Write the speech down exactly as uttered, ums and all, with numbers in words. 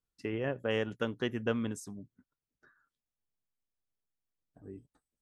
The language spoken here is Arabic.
هي فهي لتنقية الدم من السموم. حبيبي.